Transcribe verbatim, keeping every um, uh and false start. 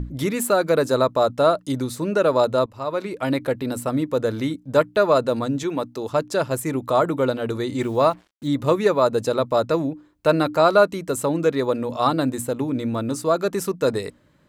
ಗಿರಿಸಾಗರ ಜಲಪಾತ, ಇದು ಸುಂದರವಾದ ಭಾವಲಿ ಅಣೆಕಟ್ಟಿನ ಸಮೀಪದಲ್ಲಿ ದಟ್ಟವಾದ ಮಂಜು ಮತ್ತು ಹಚ್ಚ ಹಸಿರು ಕಾಡುಗಳ ನಡುವೆ ಇರುವ ಈ ಭವ್ಯವಾದ ಜಲಪಾತವು ತನ್ನ ಕಾಲಾತೀತ ಸೌಂದರ್ಯವನ್ನು ಆನಂದಿಸಲು ನಿಮ್ಮನ್ನು ಸ್ವಾಗತಿಸುತ್ತದೆ.